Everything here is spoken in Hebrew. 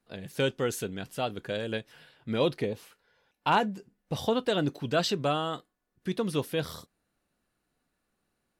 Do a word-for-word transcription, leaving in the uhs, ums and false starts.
third person מהצד וכאלה, מאוד כיף, עד פחות או יותר הנקודה שבה פתאום זה הופך